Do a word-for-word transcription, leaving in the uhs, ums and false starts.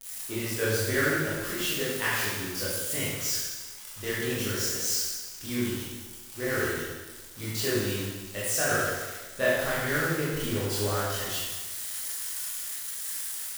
It is those very appreciative attributes of things, their dangerousness, beauty, rarity, utility, et cetera, that primarily appeal to our attention.